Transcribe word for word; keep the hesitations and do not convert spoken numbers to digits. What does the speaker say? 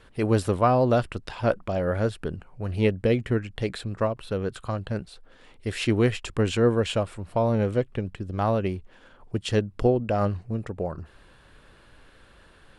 It was the vial left at the hut by her husband, when he had begged her to take some drops of its contents, if she wished to preserve herself from falling a victim to the malady which had pulled down Winterbourne.